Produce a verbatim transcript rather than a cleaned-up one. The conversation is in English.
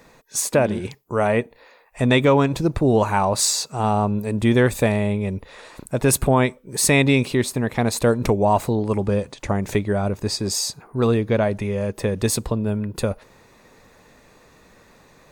study, mm-hmm. right? And they go into the pool house um, and do their thing. And at this point, Sandy and Kirsten are kind of starting to waffle a little bit to try and figure out if this is really a good idea to discipline them to